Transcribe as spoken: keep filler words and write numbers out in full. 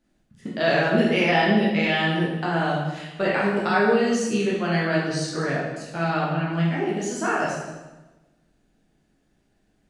Um, and and, um, but I I was even when I read the script, um, and I'm like, "Hey, this is us."